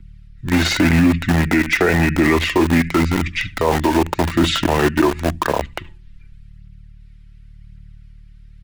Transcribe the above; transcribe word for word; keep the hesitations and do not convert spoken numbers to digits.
Visse gli ultimi decenni della sua vita esercitando la professione di avvocato.